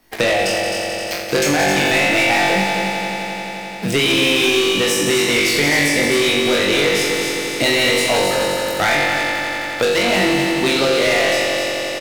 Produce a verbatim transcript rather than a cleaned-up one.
that the traumatic event may happen, the, the, the, the experience can be what it is, and then it's over, right? But then we look at